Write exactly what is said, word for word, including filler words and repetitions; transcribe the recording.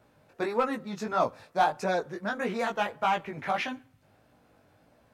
But he wanted you to know that, uh, remember he had that bad concussion?